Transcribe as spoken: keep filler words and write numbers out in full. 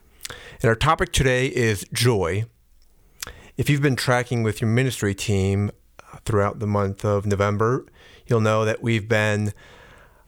And our topic today is joy. If you've been tracking with your ministry team throughout the month of November, you'll know that we've been